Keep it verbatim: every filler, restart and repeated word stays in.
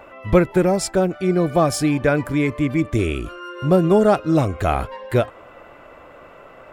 berteraskan inovasi dan kreativiti, mengorak langkah ke